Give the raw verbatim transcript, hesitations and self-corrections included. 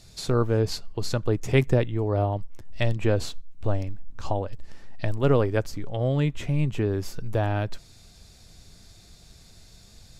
service will simply take that U R L and just plain call it. And literally that's the only changes that